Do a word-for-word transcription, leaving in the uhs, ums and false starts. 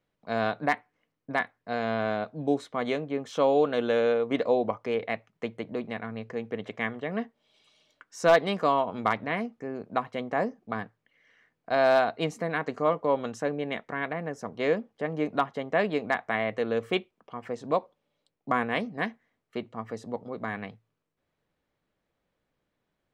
đặt đặt boost mà dương dương show nơi là video bảo kê ad tịch tịch đôi này này khơi bên cam chẳng nè search những có bạch đấy cứ đo tranh tới bạn instant article của mình sơn miên nẹp ra đấy nên sọc dương chẳng dương đo tranh tới dương đã tài từ lừa feed vào Facebook bà này nè feed vào Facebook mỗi bà này